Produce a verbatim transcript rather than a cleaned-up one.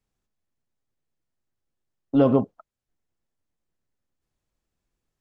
Lo que,